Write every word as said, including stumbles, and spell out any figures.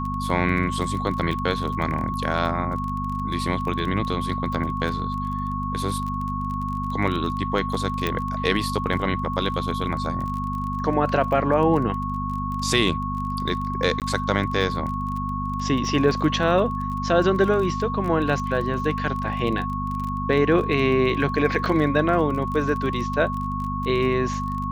Son, son cincuenta mil pesos, mano. Ya lo hicimos por diez minutos, son cincuenta mil pesos. Eso es como el tipo de cosa que he visto. Por ejemplo, a mi papá le pasó eso el masaje. Como atraparlo a uno. Sí, exactamente eso. Sí, sí lo he escuchado. ¿Sabes dónde lo he visto? Como en las playas de Cartagena. Pero eh, lo que le recomiendan a uno, pues de turista, es